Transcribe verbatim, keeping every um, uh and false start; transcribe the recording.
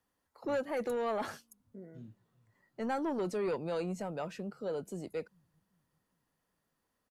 哭的太多了。嗯，那露露就是有没有印象比较深刻的自己被